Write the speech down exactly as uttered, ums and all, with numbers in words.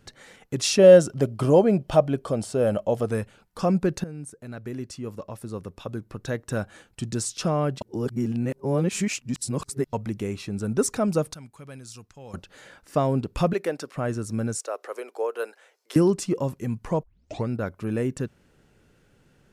It shares the growing public concern over the competence and ability of the Office of the Public Protector to discharge the obligations. And this comes after Mkhwebane's report found Public Enterprises Minister Pravin Gordhan guilty of improper conduct related